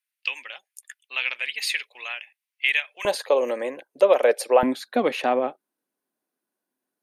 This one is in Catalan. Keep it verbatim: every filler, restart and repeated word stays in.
d'ombra, la graderia circular era un escalonament de barrets blancs que baixava